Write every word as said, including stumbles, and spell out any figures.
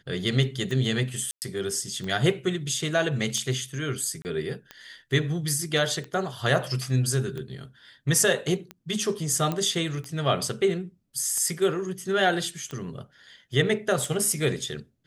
E, yemek yedim, yemek üstü sigarası içim. Ya hep böyle bir şeylerle meçleştiriyoruz sigarayı. Ve bu bizi gerçekten hayat rutinimize de dönüyor. Mesela hep birçok insanda şey rutini var. Mesela benim sigara rutinime yerleşmiş durumda. Yemekten sonra sigara içerim.